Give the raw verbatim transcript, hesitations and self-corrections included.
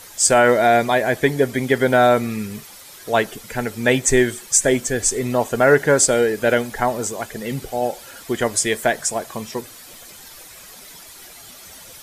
So um, I, I think they've been given um, like kind of native status in North America, so they don't count as like an import, which obviously affects like construct